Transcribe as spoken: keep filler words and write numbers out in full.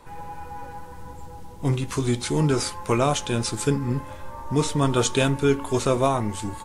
Um die Position des Polarsterns zu finden, muss man das Sternbild Großer Wagen suchen.